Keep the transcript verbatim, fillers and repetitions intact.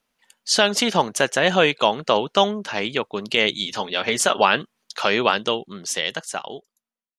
上次同侄仔去港島東體育館嘅兒童遊戲室玩，佢玩到唔捨得走